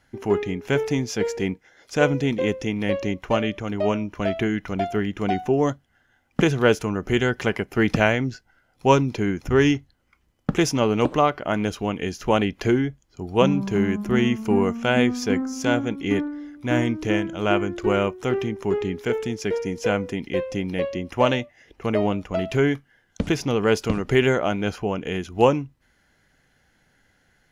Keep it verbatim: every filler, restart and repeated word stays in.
fourteen, fifteen, sixteen, seventeen, eighteen, nineteen, twenty, twenty-one, twenty-two, twenty-three, twenty-four. Place a redstone repeater, click it three times. one, two, three. Place another note block, and this one is twenty-two. So one, two, three, four, five, six, seven, eight, nine, ten, eleven, twelve, thirteen, fourteen, fifteen, sixteen, seventeen, eighteen, nineteen, twenty, twenty-one, twenty-two. Place another redstone repeater, and this one is one.